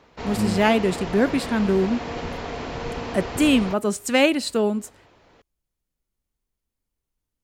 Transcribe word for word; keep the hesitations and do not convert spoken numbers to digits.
moesten zij dus die burpees gaan doen. Het team wat als tweede stond,